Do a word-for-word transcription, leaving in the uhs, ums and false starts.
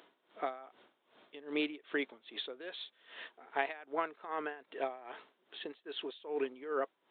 uh, intermediate frequency. So this, I had one comment, uh, since this was sold in Europe,